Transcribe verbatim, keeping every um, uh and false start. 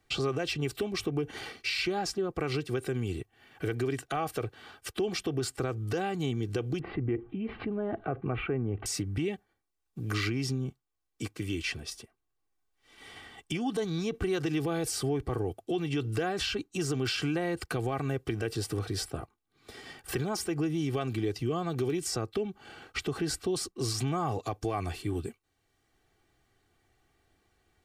Наша задача не в том, чтобы счастливо прожить в этом мире, а, как говорит автор, в том, чтобы страданиями добыть себе истинное отношение к себе, к жизни и к вечности. Иуда не преодолевает свой порок. Он идет дальше и замышляет коварное предательство Христа. В тринадцатой главе Евангелия от Иоанна говорится о том, что Христос знал о планах Иуды.